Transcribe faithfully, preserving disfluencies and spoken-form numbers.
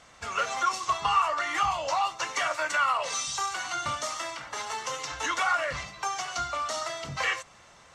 Let's do the Mario all together now. You got it. It's